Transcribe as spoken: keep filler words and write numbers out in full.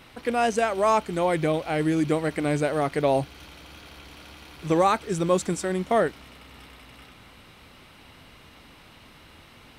Recognize that rock? No, I don't. I really don't recognize that rock at all. The rock is the most concerning part.